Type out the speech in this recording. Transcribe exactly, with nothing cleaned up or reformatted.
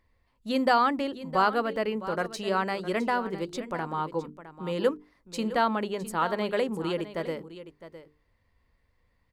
இந்த ஆண்டில் பாகவதரின் தொடர்ச்சியான இரண்டாவது வெற்றிப் படமாகும், மேலும் சிந்தாமணியின் சாதனைகளை முறியடித்தது.